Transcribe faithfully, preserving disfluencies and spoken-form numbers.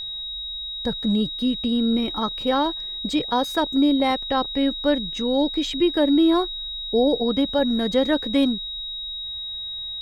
तकनीकी टीम ने आखेआ जे अस अपने लैपटापें उप्पर जो किश बी करने आं, ओह् ओह्दे पर नजर रखदे न।